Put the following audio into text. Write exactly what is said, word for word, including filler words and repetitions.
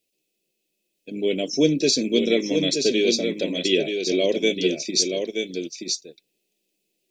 En Buenafuente se encuentra el monasterio de Santa María, de la Orden del Císter.